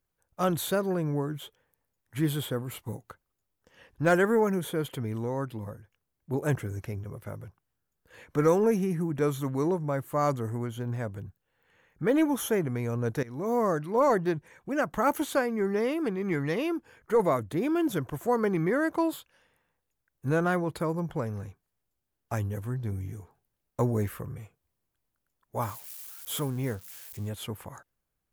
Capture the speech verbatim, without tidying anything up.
unsettling words Jesus ever spoke. Not everyone who says to me, Lord, Lord, will enter the kingdom of heaven, but only he who does the will of my Father who is in heaven. Many will say to me on that day, Lord, Lord, did we not prophesy in your name, and in your name drove out demons and perform many miracles? And then I will tell them plainly, I never knew you. Away from me. Wow, so near and yet so far.